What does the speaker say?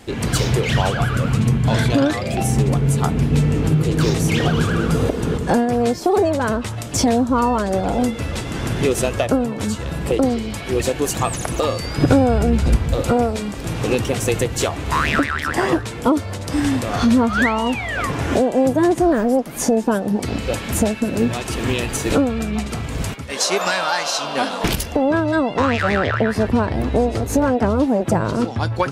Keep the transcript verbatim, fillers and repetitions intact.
以前就花完了，然后现在要去吃晚餐，可以借我十万。嗯、呃，你说你把钱花完了，因为我现在贷不到钱，嗯、可以，嗯、因为我现在肚子很饿，嗯嗯很饿，嗯，我就听谁在叫。哦，好好，你你这样是拿去吃饭吼？对，吃饭。我要前面吃。嗯。哎、欸，其实蛮有爱心的。那那我那我给你五十块，你吃完赶快回家。我还关。